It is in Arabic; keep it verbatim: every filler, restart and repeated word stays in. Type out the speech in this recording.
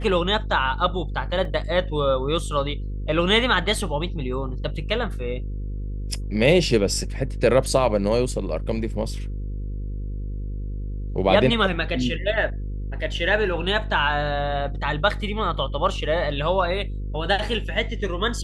الاغنيه بتاع ابو بتاع ثلاث دقات و... ويسرا دي، الاغنيه دي معديه سبعمية مليون، انت بتتكلم في ايه؟ ماشي، بس في حته الراب صعب ان هو يوصل للارقام دي في مصر. يا وبعدين ابني ما هي ما كانتش راب، ما كانتش راب الاغنيه بتاع بتاع البخت دي، ما تعتبرش راب، اللي هو ايه، هو داخل في حته الرومانسي